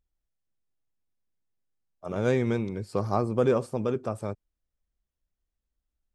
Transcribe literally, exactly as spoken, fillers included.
انا جاي مني الصراحه، عايز بالي اصلا بالي بتاع سنه.